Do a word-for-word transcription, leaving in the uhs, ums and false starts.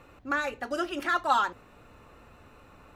ไม่แต่กูต้องกินข้าวก่อน